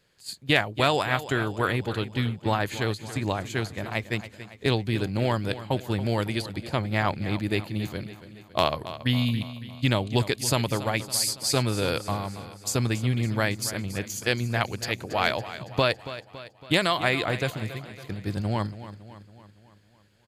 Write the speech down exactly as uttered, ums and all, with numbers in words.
yeah, well yeah, after well, we're able to do live shows and see live shows again, I think it'll be the norm that hopefully more of these will be coming out, and maybe they can even uh, re, you know, look at some of the rights, some of the um, some of the union rights. I mean, it's, I mean, that would take a while, but yeah, no, I, I definitely think it's going to be the norm.